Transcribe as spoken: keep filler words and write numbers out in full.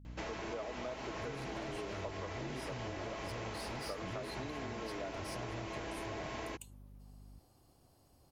عمال بالترسيم فترة طويلة فمش عايزين يعني